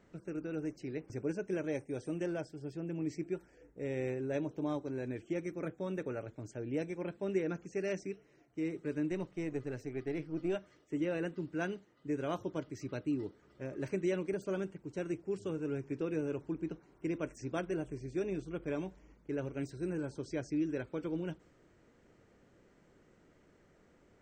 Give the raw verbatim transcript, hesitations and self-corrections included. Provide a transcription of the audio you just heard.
los territorios de Chile. Por eso es que la reactivación de la Asociación de Municipios eh, la hemos tomado con la energía que corresponde, con la responsabilidad que corresponde, y además quisiera decir que pretendemos que desde la Secretaría Ejecutiva se lleve adelante un plan de trabajo participativo. Eh, la gente ya no quiere solamente escuchar discursos desde los escritorios, desde los púlpitos, quiere participar de las decisiones, y nosotros esperamos que las organizaciones de la sociedad civil de las cuatro comunas